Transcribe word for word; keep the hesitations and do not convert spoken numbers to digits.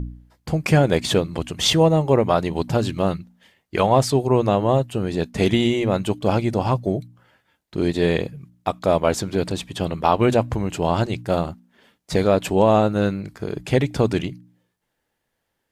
통쾌한 액션, 뭐 좀 시원한 거를 많이 못하지만 영화 속으로나마 좀 이제 대리 만족도 하기도 하고 또 이제 아까 말씀드렸다시피 저는 마블 작품을 좋아하니까 제가 좋아하는 그 캐릭터들이